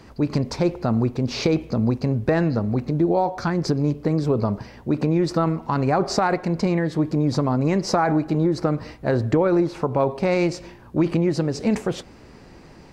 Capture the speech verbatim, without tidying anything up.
We can take them, we can shape them, we can bend them, we can do all kinds of neat things with them. We can use them on the outside of containers, we can use them on the inside, we can use them as doilies for bouquets, we can use them as infrastructure.